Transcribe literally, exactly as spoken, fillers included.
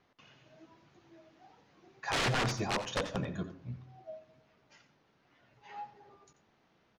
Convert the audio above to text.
Kairo ist die Hauptstadt von Ägypten.